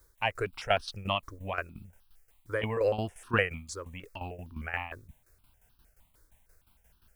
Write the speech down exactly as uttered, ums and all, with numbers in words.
I could trust not one. They were all friends of the old man.